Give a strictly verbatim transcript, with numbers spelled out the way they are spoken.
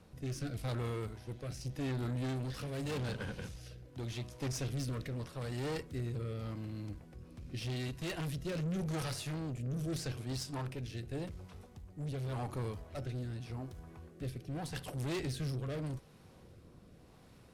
enfin, le, je ne vais pas citer le lieu où on travaillait, mais donc j'ai quitté le service dans lequel on travaillait et euh, j'ai été invité à l'inauguration du nouveau service dans lequel j'étais, où il y avait encore Adrien et Jean. Et effectivement, on s'est retrouvés et ce jour-là,